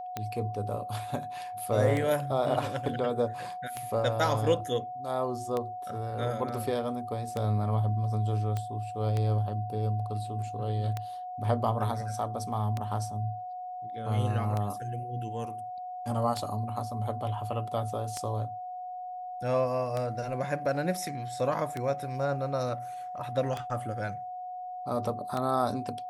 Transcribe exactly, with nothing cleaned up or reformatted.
الكبدة ده. ف ايوه. آه، النوع ده. ف ده بتاع عفروتو. لا بالظبط. اه آه، وبرضه في اه. أغاني كويسة. أنا بحب مثلا جورج وسوف شوية، بحب أم كلثوم شوية، بحب عمرو حسن، ساعات بسمع عمرو حسن. جميل، عمرو آه. حسن لموده برضه. أنا بعشق عمرو حسن، بحب الحفلات بتاعت زي الصواب. اه اه. آه، ده انا بحب، انا نفسي بصراحة في وقت ما ان انا احضر له حفلة فعلا. اه طب أنا أنت